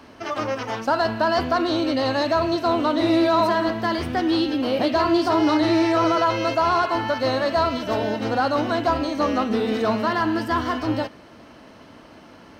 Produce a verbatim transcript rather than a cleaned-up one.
Savetta le staminine, garnison nu, savetta le staminine, garnison nu, on va la mesa contre guerre garnison, vive la dome garnison nu, on va la mesa contre